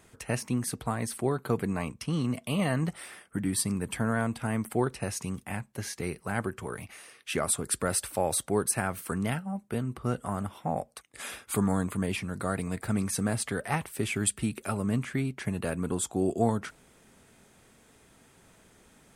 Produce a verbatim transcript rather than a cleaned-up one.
testing supplies for COVID nineteen and reducing the turnaround time for testing at the state laboratory. She also expressed fall sports have for now been put on halt. For more information regarding the coming semester at Fishers Peak Elementary, Trinidad Middle School, or